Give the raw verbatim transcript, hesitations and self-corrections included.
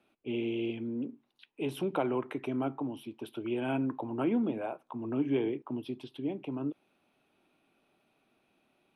Eh, es un calor que quema como si te estuvieran, como no hay humedad, como no llueve, como si te estuvieran quemando